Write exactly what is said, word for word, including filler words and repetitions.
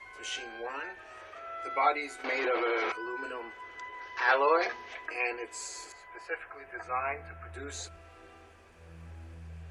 Machine one. The body's made of an aluminum alloy, and it's specifically designed to produce